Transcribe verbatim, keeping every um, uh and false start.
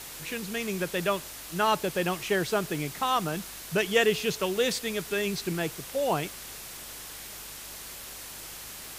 meaning that they don't, not that they don't share something in common, but yet it's just a listing of things to make the point.